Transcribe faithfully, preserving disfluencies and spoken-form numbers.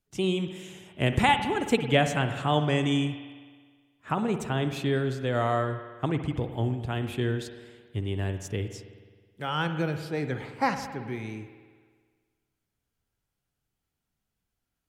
team. And Pat, do you want to take a guess on how many, how many timeshares there are? How many people own timeshares in the United States? I'm going to say there has to be